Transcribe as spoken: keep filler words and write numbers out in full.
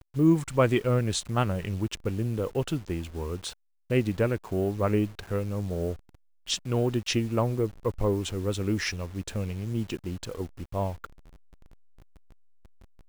Moved by the earnest manner in which Belinda uttered these words, Lady Delacour rallied her no more, nor did she longer oppose her resolution of returning immediately to Oakly Park.